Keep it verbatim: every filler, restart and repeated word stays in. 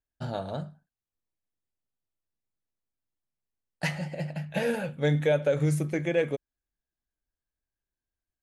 Ajá. Me encanta, justo te quería contar.